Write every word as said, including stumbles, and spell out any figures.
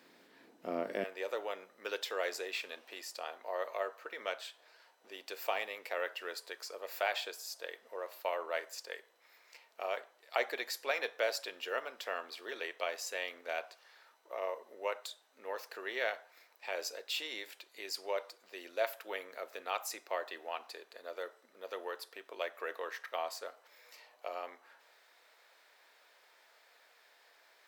uh, and the other one, militarization in peacetime, are, are pretty much the defining characteristics of a fascist state or a far-right state. Uh, I could explain it best in German terms, really, by saying that uh, what North Korea has achieved is what the left wing of the Nazi Party wanted. In other, in other words, people like Gregor Strasser. Um,